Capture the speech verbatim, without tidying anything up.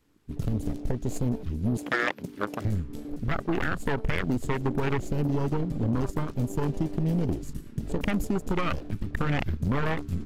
in terms of purchasing a used car. But we also proudly serve the greater San Diego, Hermosa, and Santee communities. So come see us today at the current Miller and